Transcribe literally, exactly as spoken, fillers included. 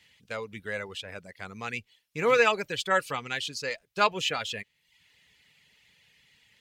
That would be great. I wish I had that kind of money. You know where they all get their start from? And I should say, Double Shawshank.